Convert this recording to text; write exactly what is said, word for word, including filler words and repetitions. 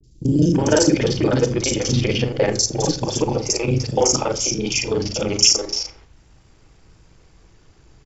Unless because the under British administration then was also considering its own currency issuance, term insurance.